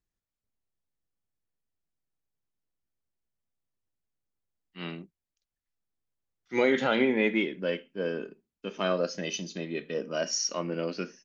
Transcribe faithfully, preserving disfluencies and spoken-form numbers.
Mm. From what you're telling me, maybe like the the Final Destination's maybe a bit less on the nose with